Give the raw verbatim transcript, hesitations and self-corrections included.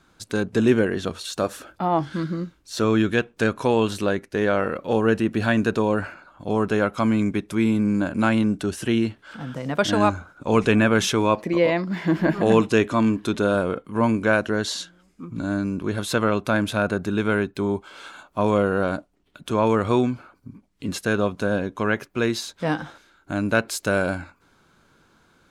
the deliveries of stuff. Oh, mm-hmm. So you get the calls like they are already behind the door, or they are coming between nine to three. And they never show uh, up. Or they never show up. three a.m. Or they come to the wrong address. Mm-hmm. And we have several times had a delivery to our uh, to our home instead of the correct place. Yeah. And that's the